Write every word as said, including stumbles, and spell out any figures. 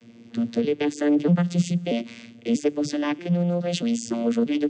toutes les personnes qui ont participé. Et c'est pour cela que nous nous réjouissons aujourd'hui de